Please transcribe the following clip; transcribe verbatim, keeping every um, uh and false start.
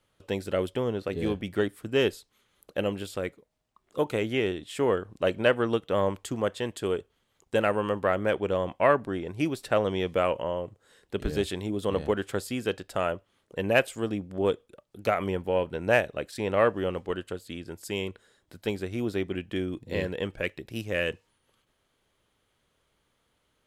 things that I was doing is like, yeah. you would be great for this. And I'm just like, okay, yeah, sure. Like never looked um too much into it. Then I remember I met with um Arbery, and he was telling me about um the position. Yeah. He was on the yeah. board of trustees at the time. And that's really what got me involved in that. Like seeing Arbery on the board of trustees and seeing the things that he was able to do yeah. and the impact that he had.